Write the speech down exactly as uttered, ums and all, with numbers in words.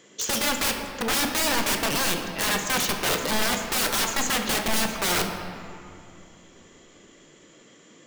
So there's like one thing I was like, hey, at a sushi place, and I also, also started getting off